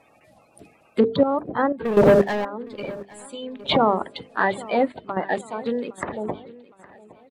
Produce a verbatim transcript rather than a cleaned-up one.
The top and the wall around it seemed charred, as if by a sudden explosion.